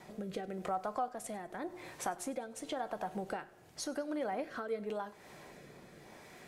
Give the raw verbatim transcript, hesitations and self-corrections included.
menjamin protokol kesehatan saat sidang secara tatap muka. Sugeng menilai hal yang dilakukan